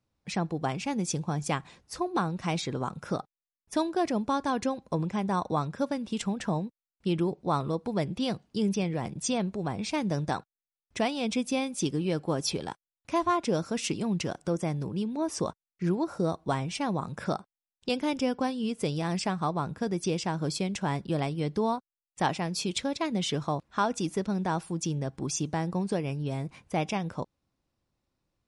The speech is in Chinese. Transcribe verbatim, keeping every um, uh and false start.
尚不完善的情况下，匆忙开始了网课。从各种报道中，我们看到网课问题重重，比如网络不稳定、硬件软件不完善等等。转眼之间几个月过去了，开发者和使用者都在努力摸索如何完善网课。眼看着关于怎样上好网课的介绍和宣传越来越多，早上去车站的时候，好几次碰到附近的补习班工作人员在站口